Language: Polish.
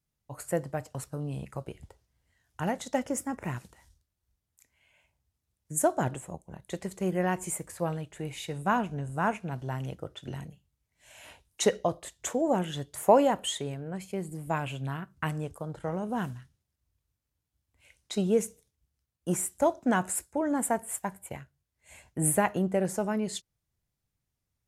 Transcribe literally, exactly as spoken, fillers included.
bo chce dbać o spełnienie kobiety. Ale czy tak jest naprawdę? Zobacz w ogóle, czy ty w tej relacji seksualnej czujesz się ważny, ważna dla niego czy dla niej. Czy odczuwasz, że twoja przyjemność jest ważna, a nie kontrolowana? Czy jest istotna wspólna satysfakcja, zainteresowanie